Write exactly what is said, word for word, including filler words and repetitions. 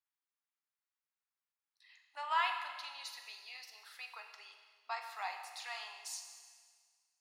The line continues to be used infrequently by freight trains.